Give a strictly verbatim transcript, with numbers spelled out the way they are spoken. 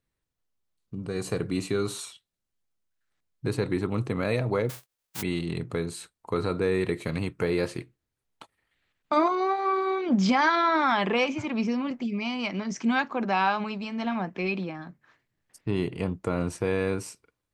de servicios, de servicio multimedia, web y pues cosas de direcciones I P y así. Oh, ya, redes y servicios multimedia. No, es que no me acordaba muy bien de la materia. Sí, y entonces